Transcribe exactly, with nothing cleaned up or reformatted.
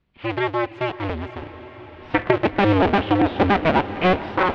हैदराबाद से आई हूँ सर।